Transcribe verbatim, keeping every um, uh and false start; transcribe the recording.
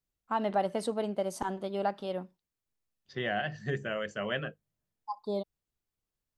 Ah, me parece súper interesante, yo la quiero. Sí, ah, está, está buena. La quiero.